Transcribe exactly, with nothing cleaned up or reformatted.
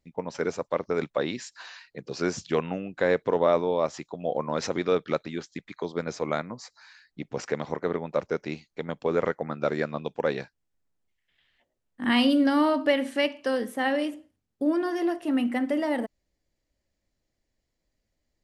conocer esa parte del país. Entonces yo nunca he probado así como, o no he sabido de platillos típicos venezolanos, y pues qué mejor que preguntarte a ti, ¿qué me puedes recomendar ya andando por allá? Ay, no, perfecto. ¿Sabes? Uno de los que me encanta, y la verdad,